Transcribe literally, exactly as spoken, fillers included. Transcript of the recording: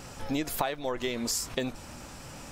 Need five more games in